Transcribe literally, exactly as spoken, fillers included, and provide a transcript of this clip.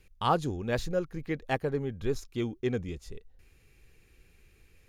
আজও national cricket একাডেমির dress কেউ এনে দিয়েছে